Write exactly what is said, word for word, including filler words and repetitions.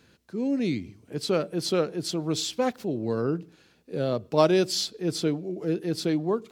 Goonie. It's a it's a it's a respectful word, uh, but it's it's a it's a word